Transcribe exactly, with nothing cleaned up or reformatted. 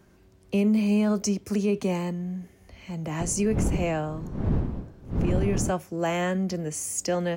Inhale deeply again, and as you exhale, feel yourself land in the stillness